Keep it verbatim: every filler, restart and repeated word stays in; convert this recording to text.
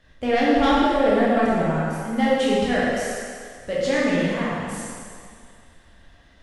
They are unpopular and unorthodox and never treat Turks, but Germany has.